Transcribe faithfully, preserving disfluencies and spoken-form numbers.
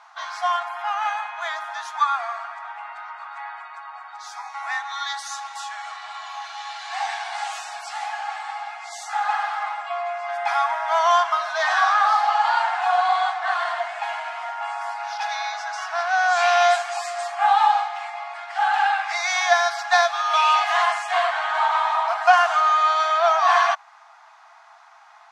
He's on fire with this world. So when listen to power on my lips, Jesus has, He has never lost a battle.